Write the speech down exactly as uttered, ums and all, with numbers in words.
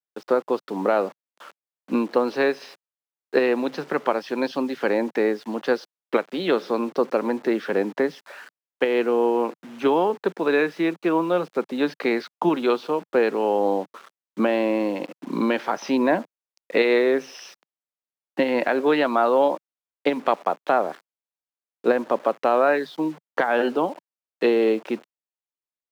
estoy acostumbrado. Entonces, eh, muchas preparaciones son diferentes, muchos platillos son totalmente diferentes, pero yo te podría decir que uno de los platillos que es curioso, pero me, me fascina, es eh, algo llamado empapatada. La empapatada es un caldo eh, que